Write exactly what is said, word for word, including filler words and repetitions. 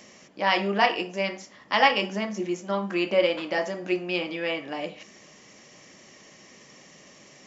ya you like exams I like exams if it's non graded and it doesn't bring me anywhere in life